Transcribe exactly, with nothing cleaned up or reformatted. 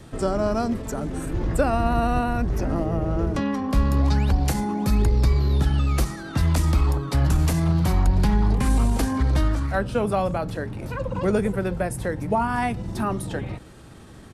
짜라란 짠, 짠, 짠. Our show's all about turkey. We're looking for the best turkey. Why Tom's Turkey?